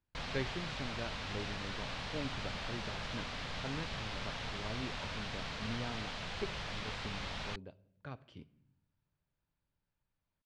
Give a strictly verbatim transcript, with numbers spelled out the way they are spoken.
ꯀꯩꯁꯨꯝꯁꯪꯗ ꯂꯩꯔꯤꯉꯩꯗ ꯐꯣꯡꯈꯤꯕ ꯍꯔꯤꯗꯥꯁꯅ ꯊꯪꯅ ꯊꯪꯅꯕ ꯄꯨꯋꯥꯔꯤ ꯑꯍꯨꯝꯗ ꯃꯤꯌꯥꯝꯅ ꯄꯤꯛ ꯊꯟꯕ ꯁꯤꯅꯦꯃꯥ ꯍꯣꯜꯗ ꯀꯥꯞꯈꯤ꯫